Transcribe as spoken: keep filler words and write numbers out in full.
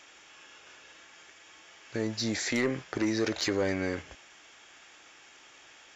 найди фильм призраки войны